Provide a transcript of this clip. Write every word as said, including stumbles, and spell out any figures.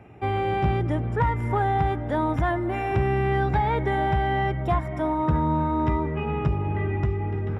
De plein fouet dans un muret de carton.